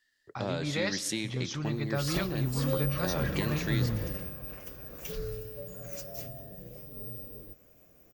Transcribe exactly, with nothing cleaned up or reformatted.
Uh, she received a twenty-year sentence for uh, entries